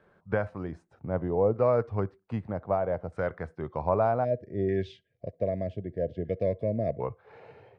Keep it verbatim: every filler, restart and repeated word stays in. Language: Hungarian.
Deathlist nevű oldalt, hogy kiknek várják a szerkesztők a halálát, és hát talán második Erzsébet alkalmából.